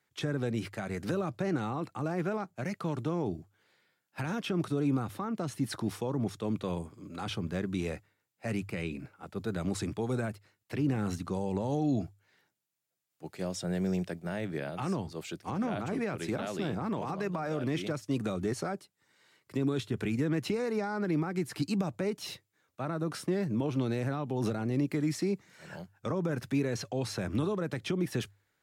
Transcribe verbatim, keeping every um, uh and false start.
červených kariet, veľa penált, ale aj veľa rekordov. Hráčom, ktorý má fantastickú formu v tomto našom derby je Harry Kane. A to teda musím povedať, trinásť gólov. Pokiaľ sa nemýlim, tak najviac ano, zo všetkých ano, hráčov, najviac, ktorí jasné, hrali. Áno, Adebayor, nešťastník, dal desať. K nemu ešte prídeme. Thierry Henry, magicky, iba päť. Paradoxne, možno nehral, bol zranený kedysi. Ano. Robert Pires, osem. No dobre, tak čo mi chceš